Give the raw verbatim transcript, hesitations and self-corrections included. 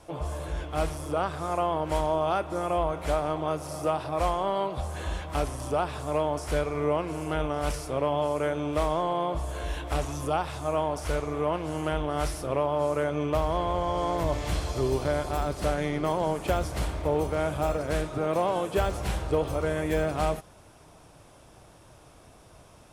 الزهرا ما أدراك ما الزهرا الزهرا سر من أسرار الله الزهرا سر من أسرار الله روح اعطیناک است فوق هر ادراج است زهره هفت